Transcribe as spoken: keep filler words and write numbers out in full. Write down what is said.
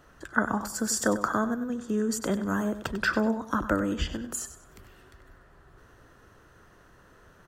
are also still commonly used in riot control operations.